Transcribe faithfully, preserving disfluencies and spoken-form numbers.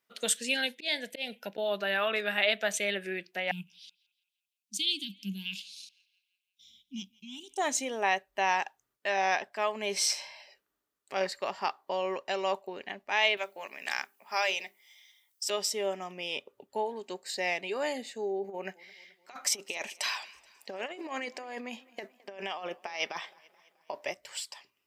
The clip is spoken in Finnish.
koska siinä oli pientä tenkkapoota ja oli vähän epäselvyyttä. Ja... Selitäpä tää. No, aloitetaan sillä, että äh, kaunis, olisikohan ollut elokuinen päivä, kun minä hain sosionomikoulutukseen Joensuuhun kaksi kertaa. Toinen oli monitoimi ja toinen oli päiväopetusta.